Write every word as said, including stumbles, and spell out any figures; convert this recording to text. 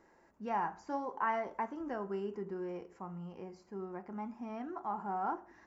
ya so I I think the way to do it for me is to recommend him or her